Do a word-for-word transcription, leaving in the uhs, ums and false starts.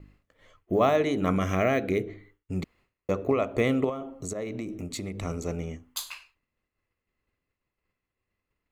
Wali na maharage ndio vyakula pendwa zaidi nchini Tanzania.